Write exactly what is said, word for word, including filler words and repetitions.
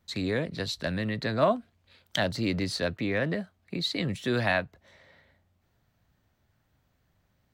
here just a minute ago. As he disappeared, he seems to have